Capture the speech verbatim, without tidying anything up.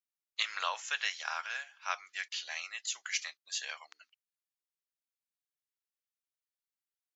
Im Laufe der Jahre haben wir kleine Zugeständnisse errungen.